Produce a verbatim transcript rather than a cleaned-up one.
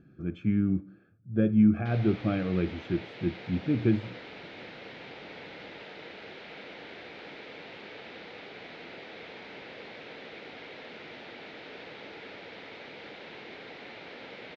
that you that you had the client relationships that you think, because